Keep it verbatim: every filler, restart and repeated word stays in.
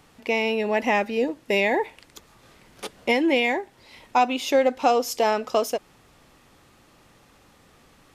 gang and what have you, there and there. I'll be sure to post um, close-up